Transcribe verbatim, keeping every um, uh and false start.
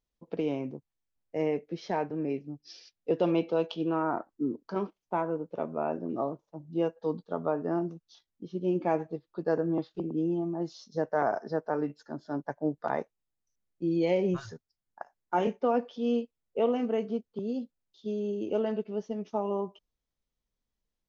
Compreendo. É puxado mesmo. Eu também estou aqui na, cansada do trabalho, nossa, o dia todo trabalhando. E cheguei em casa, tive que cuidar da minha filhinha, mas já tá, já tá ali descansando, tá com o pai. E é isso. Aí estou aqui, eu lembrei de ti, que eu lembro que você me falou